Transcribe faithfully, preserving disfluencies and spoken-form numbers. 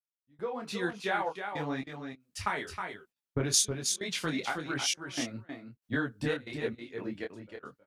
You go into your shower feeling, feeling tired, tired. But as soon as you reach for the Irish spring, your day immediately gets better.